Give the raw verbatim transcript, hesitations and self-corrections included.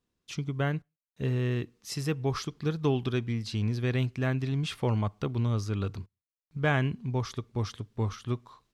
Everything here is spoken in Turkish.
Çünkü ben e, size boşlukları doldurabileceğiniz ve renklendirilmiş formatta bunu hazırladım. Ben boşluk boşluk boşluk